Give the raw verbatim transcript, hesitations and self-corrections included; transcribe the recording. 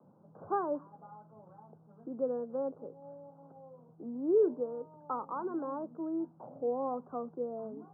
Plus, you get an advantage. You get an automatically coral token.